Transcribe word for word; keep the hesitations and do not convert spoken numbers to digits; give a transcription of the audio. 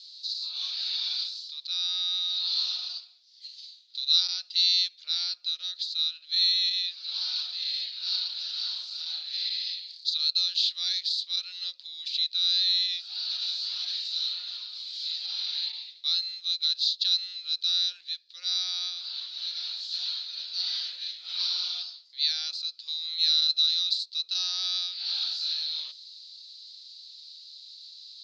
तथा तदाति भ्रातरः सर्वे सदश्वै स्वर्णभूषितै अन्वगच्छन्नृतैर्विप्रा व्यासधूम्यादयस्तथा